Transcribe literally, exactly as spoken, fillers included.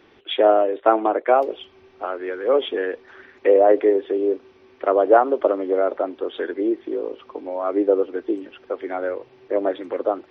xa están marcados a día de hoxe e hai que seguir traballando para mellorar tanto os servicios como a vida dos veciños, que ao final é o, é o máis importante.